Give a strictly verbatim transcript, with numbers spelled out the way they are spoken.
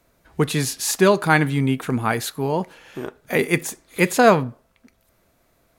which is still kind of unique from high school. Yeah. It's it's a